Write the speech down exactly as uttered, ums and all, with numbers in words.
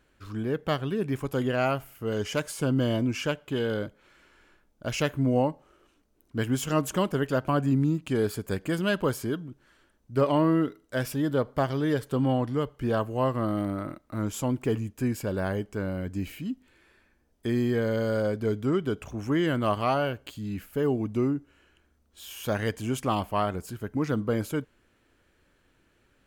Je voulais parler à des photographes euh, chaque semaine ou chaque euh, à chaque mois. Mais je me suis rendu compte avec la pandémie que c'était quasiment impossible. De un, essayer de parler à ce monde-là puis avoir un, un son de qualité, ça allait être un défi. Et euh, de deux, de trouver un horaire qui fait aux deux, ça aurait été juste l'enfer. Là, fait que moi, j'aime bien ça.